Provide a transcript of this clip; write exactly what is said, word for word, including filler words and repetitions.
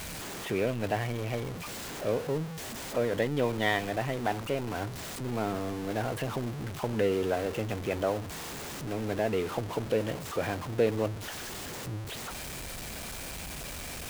chủ yếu là người ta hay hay ở ở ở ở đấy nhiều nhà người ta hay bán kem mà, nhưng mà người ta sẽ không không đề là trên tràng tiền đâu, nó người ta để không không tên đấy, cửa hàng không tên luôn.